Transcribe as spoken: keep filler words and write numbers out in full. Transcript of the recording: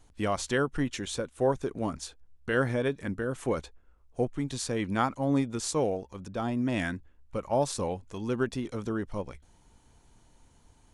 The austere preacher set forth at once, bareheaded and barefoot, hoping to save not only the soul of the dying man, but also the liberty of the Republic.